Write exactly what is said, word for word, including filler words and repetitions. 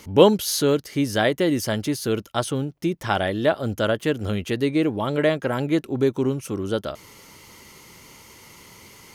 Bumps सर्त ही जायत्या दिसांची सर्त आसून ती थारायल्ल्या अंतराचेर न्हंयचे देगेर वांगड्यांक रांगेंत उबे करून सुरू जाता.